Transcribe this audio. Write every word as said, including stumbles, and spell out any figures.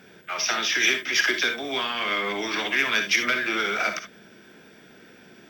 Alors c'est un sujet plus que tabou, hein. Euh, aujourd'hui on a du mal de, à